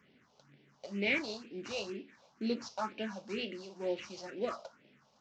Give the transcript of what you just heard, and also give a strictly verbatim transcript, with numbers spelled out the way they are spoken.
A nanny, Jane, looks after her baby while she's at work.